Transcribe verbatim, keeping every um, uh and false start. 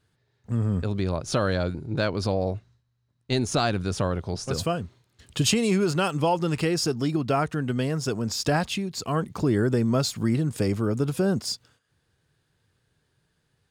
Mm-hmm. It'll be a lot. Sorry, I, that was all inside of this article still. That's fine. Ticini, who is not involved in the case, said legal doctrine demands that when statutes aren't clear, they must read in favor of the defense.